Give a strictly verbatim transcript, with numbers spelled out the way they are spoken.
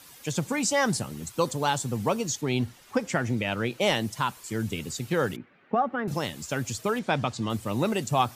Just a free Samsung that's built to last with a rugged screen, quick charging battery, and top-tier data security. Qualifying plans start at just thirty-five bucks a month for unlimited talk,